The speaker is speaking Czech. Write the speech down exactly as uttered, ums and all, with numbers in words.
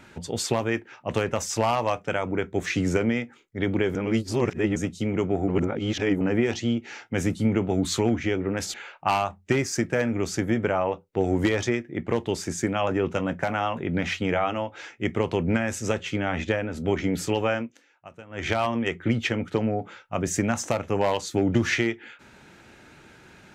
oslavit, a to je ta sláva, která bude po vší zemi, kdy bude lízor mezi tím, kdo Bohu jíře nevěří, mezi tím, kdo Bohu slouží a kdo nes. A ty si ten, kdo si vybral Bohu věřit, i proto si si naladil tenhle kanál i dnešní ráno, i proto dnes začínáš den s Božím slovem a tenhle žálm je klíčem k tomu, aby si nastartoval svou duši